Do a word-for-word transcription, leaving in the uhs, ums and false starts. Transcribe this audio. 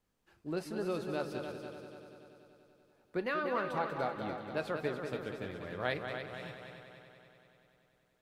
Listen to those messages. But now I want to talk about you. That's our favorite subject anyway, right?